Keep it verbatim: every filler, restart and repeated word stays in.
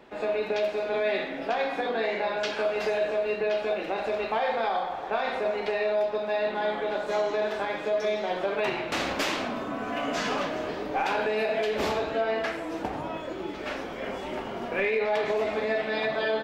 seventy, seventy-eight, nine seventy-eight, nine seventy, seventy, seventy, nine seventy-five now, nine seventy, open there, nine gonna sell there, nine seventy, nine seventy. And there, three more times. Three right, hold up again there,